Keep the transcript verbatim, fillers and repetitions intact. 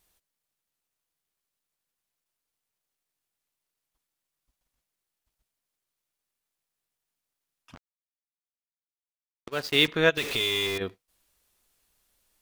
Pues sí, fíjate que